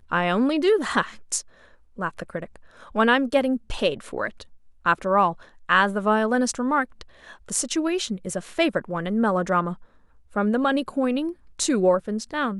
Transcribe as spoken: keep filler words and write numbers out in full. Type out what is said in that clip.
I only do that, laughed the critic, when I'm getting paid for it. After all, as the violinist remarked, the situation is a favorite one in melodrama, from the money coining to Orphans Down.